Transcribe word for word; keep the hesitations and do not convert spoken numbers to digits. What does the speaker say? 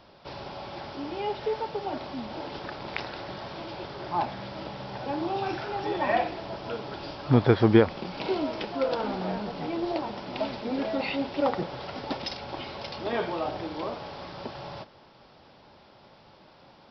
이내에 실가 또 맞습니다. 아, 양념 맛있네. No te subió.